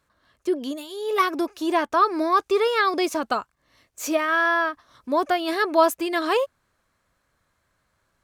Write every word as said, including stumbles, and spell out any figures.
त्यो घिनैलाग्दो किरा त मतिरै आउँदैछ त। छ्या! म त यहाँ बस्दिनँ है।